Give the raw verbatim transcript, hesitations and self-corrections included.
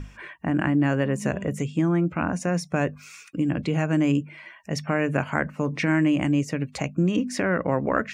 And I know that it's a it's a healing process, but, you know, do you have any, as part of the Heartful journey, any sort of techniques or, or workshops